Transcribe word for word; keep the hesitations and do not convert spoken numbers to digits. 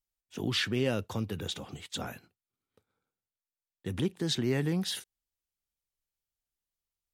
So schwer konnte das doch nicht sein. Der Blick des Lehrlings